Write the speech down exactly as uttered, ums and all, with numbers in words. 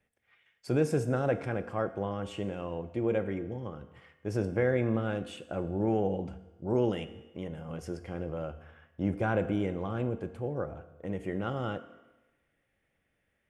So this is not a kind of carte blanche, you know, do whatever you want. This is very much a ruled ruling, you know. This is kind of a, you've got to be in line with the Torah. And if you're not,